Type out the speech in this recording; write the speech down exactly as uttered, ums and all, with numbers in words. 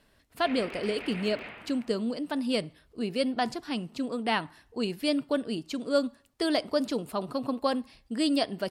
Phát biểu tại lễ kỷ niệm, Trung tướng Nguyễn Văn Hiển, Ủy viên Ban chấp hành Trung ương Đảng, Ủy viên Quân ủy Trung ương, Tư lệnh Quân chủng Phòng không không quân ghi nhận và